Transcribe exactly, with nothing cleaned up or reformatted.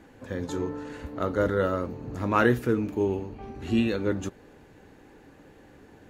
है जो अगर हमारे फिल्म को भी अगर जो